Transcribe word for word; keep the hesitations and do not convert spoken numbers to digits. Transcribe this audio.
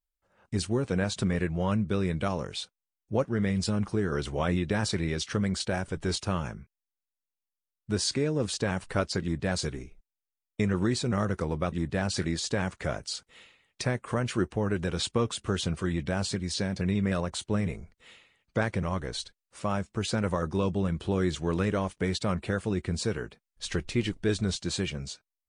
is worth an estimated one billion dollars. What remains unclear is why Udacity is trimming staff at this time. The scale of staff cuts at Udacity. In a recent article about Udacity's staff cuts, TechCrunch reported that a spokesperson for Udacity sent an email explaining, "Back in August, five percent of our global employees were laid off based on carefully considered, strategic business decisions.